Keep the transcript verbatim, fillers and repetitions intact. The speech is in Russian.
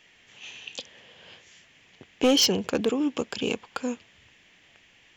песенка дружба крепкая